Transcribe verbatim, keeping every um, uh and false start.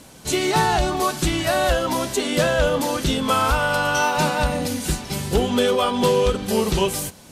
Te amo, te amo, te amo demais. O meu amor por você